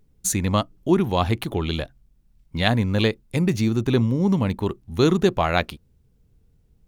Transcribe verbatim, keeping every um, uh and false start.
Cinema ഒരു വഹയ്ക്ക് കൊള്ളില്ല. ഞാൻ ഇന്നലെ എന്റെ ജീവിതത്തിലെ മൂന്ന് മണിക്കൂർ വെറുതെ പാഴാക്കി.